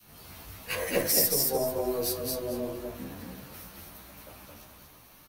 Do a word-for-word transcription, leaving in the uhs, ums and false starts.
Subhanallah, subhanallah.